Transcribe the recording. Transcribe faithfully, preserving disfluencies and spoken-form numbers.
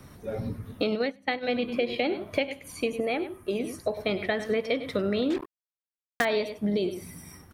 In Western meditation texts his name is often translated to mean highest bliss.